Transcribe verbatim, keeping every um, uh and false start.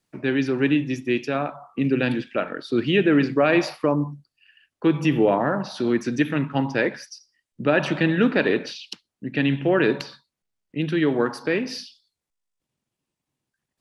there is already this data in the land use planner. So here there is rice from Côte d'Ivoire, so it's a different context, but you can look at it, you can import it into your workspace.